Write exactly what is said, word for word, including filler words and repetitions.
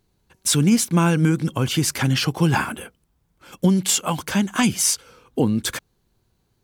Zunächst mal mögen Olchis keine Schokolade. Und auch kein Eis und